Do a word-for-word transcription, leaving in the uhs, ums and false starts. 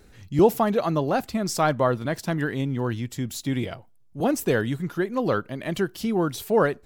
You'll find it on the left-hand sidebar the next time you're in your YouTube studio. Once there, you can create an alert and enter keywords for it